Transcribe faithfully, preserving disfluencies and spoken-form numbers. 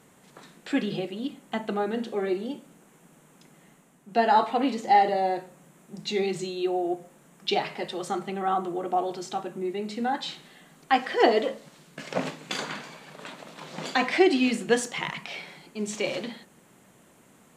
pretty heavy at the moment already. But I'll probably just add a jersey or jacket or something around the water bottle to stop it moving too much. I could, I could use this pack instead.